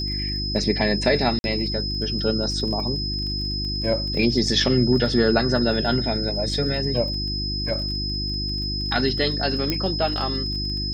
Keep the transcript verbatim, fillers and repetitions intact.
dass wir keine Zeit haben, mäßig dazwischen drin das zu machen. Ja. Denke ich, ist es schon gut, dass wir langsam damit anfangen, so weißt du, mäßig? Ja. Ja. Also ich denke, also bei mir kommt dann am